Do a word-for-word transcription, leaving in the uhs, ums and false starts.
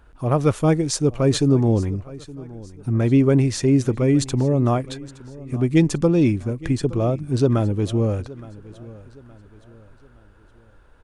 I'll have the faggots to the place in the morning, and maybe when he sees the blaze tomorrow night, he'll begin to believe that Peter Blood is a man of his word.